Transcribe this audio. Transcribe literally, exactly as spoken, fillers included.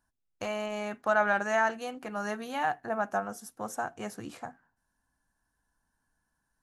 Eh, por hablar de alguien que no debía, le mataron a su esposa y a su hija.